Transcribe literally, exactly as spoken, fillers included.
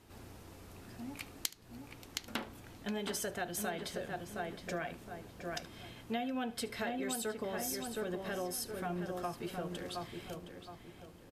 And then just set that aside to set that aside to dry. Dry. Now you want to cut your circles for the petals from the coffee filters.